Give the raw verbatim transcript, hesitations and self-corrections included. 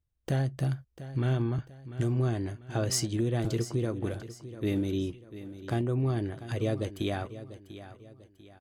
Taata, maama n'omwana abasigirwe erangi erikwiragura bemereire kandi omwana ari hagati yaabo.